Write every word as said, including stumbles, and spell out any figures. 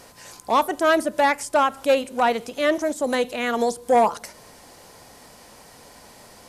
Oftentimes a backstop gate right at the entrance will make animals balk.